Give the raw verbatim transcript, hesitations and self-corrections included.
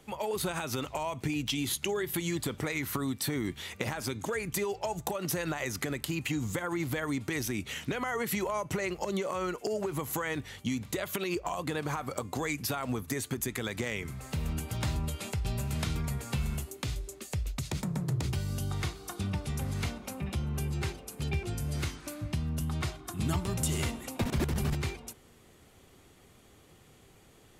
also has an R P G story for you to play through too. It has a great deal of content that is going to keep you very, very busy. No matter if you are playing on your own or with a friend, you definitely are going to have a great time with this particular game. Number ten.